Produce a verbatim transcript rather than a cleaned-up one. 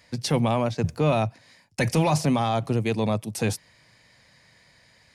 čo mám a všetko. A tak to vlastne ma akože viedlo na tú cestu.